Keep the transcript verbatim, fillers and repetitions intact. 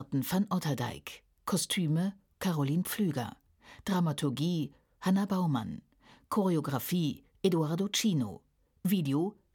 van Otterdijk. Kostüme Caroline Pflüger. Dramaturgie Hanna Baumann. Choreografie Edoardo Cino. Video